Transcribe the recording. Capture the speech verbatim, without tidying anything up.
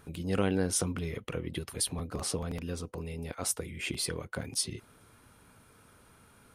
Генеральная Ассамблея проведет восьмое голосование для заполнения остающейся вакансии.